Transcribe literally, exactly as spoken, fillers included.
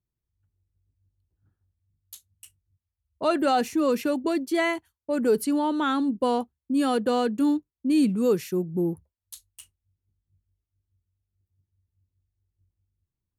Odò Ọ̀ṣun Òṣogbo jẹ́ odò tí wọ́n máa ń bọ ní ọdọọdún ní ìlú Òṣogbo.